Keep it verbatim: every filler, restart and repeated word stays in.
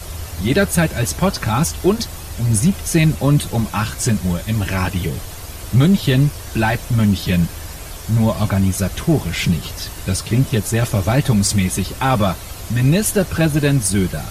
Jederzeit als Podcast und um siebzehn und um achtzehn Uhr im Radio. München bleibt München. Nur organisatorisch nicht. Das klingt jetzt sehr verwaltungsmäßig, aber Ministerpräsident Söder